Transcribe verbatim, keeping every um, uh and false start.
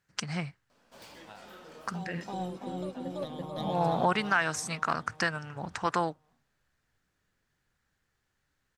있긴 해. 근데 어, 어린 나이였으니까 그때는 뭐 더더욱